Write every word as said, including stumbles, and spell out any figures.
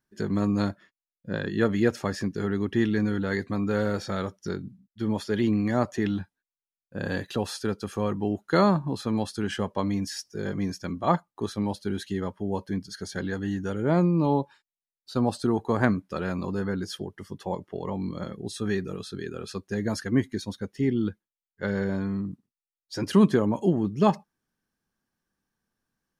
Men eh, jag vet faktiskt inte hur det går till i nuläget, men det är så här att eh, du måste ringa till eh, klostret och förboka, och så måste du köpa minst, eh, minst en back, och så måste du skriva på att du inte ska sälja vidare den, och så måste du åka och hämta den, och det är väldigt svårt att få tag på dem eh, och så vidare och så vidare. Så att det är ganska mycket som ska till. Eh, sen tror inte jag de har odlat